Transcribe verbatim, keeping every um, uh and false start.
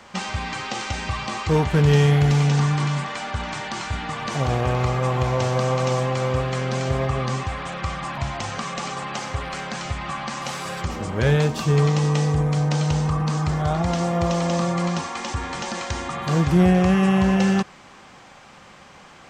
오프닝 아 외침 아 again